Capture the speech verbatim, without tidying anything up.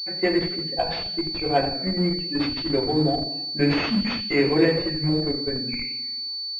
Caractéristique architecturale unique de style roman, le site est relativement peu connu.